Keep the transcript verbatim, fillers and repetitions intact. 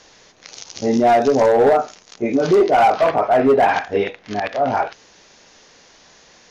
Thì nhờ cái vụ á thì mới biết là có Phật A Di Đà thiệt, Ngài có thật.